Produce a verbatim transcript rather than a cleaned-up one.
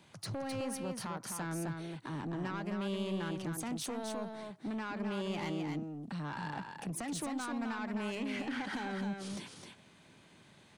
toys. We'll talk some uh, monogamy, non-consensual monogamy, and uh, consensual non-monogamy. um,